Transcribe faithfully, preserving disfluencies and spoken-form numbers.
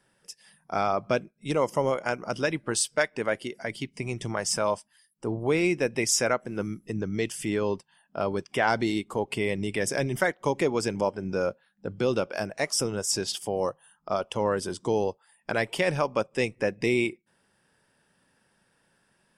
Uh, but, you know, from an athletic perspective, I keep, I keep thinking to myself, the way that they set up in the in the midfield uh, with Gabby, Koke, and Niguez. And in fact, Koke was involved in the, the build-up, an excellent assist for uh, Torres' goal. And I can't help but think that they